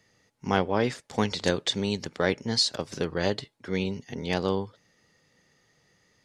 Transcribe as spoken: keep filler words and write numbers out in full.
My wife pointed out to me the brightness of the red, green, and yellow